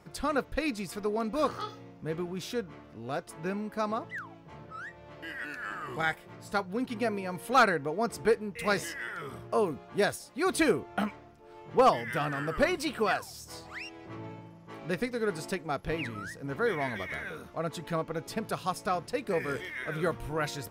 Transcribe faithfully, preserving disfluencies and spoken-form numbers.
a ton of pages for the one book. Maybe we should let them come up? Quack, stop winking at me. I'm flattered, but once bitten, twice... Oh, yes, you too. Well done on the pagey quest. They think they're going to just take my pages, and they're very wrong about that. Why don't you come up and attempt a hostile takeover of your precious